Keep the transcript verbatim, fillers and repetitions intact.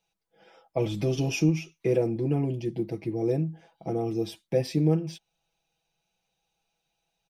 Els dos ossos eren d'una longitud equivalent en els espècimens.